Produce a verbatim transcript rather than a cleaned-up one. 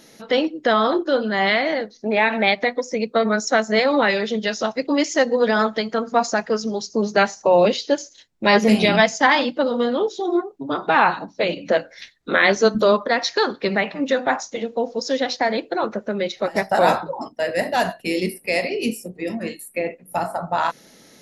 Tentando, né? Minha meta é conseguir pelo menos fazer um. Aí hoje em dia eu só fico me segurando, tentando forçar aqui os músculos das costas, mas um dia vai Sim. sair pelo menos uma, uma barra feita. Mas eu tô praticando, porque vai que um dia eu participe de um concurso, eu já estarei pronta também, de Já qualquer estará forma. pronta, é verdade, porque eles querem isso, viu? Eles querem que faça barra.